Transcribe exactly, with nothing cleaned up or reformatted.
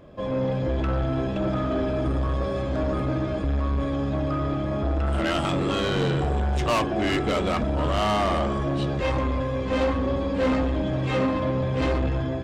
Alihalı, çok büyük adam Polat.